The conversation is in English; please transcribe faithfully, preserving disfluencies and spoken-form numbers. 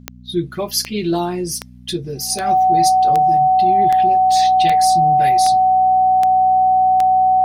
Zhukovsky lies to the southwest of the Dirichlet-Jackson Basin.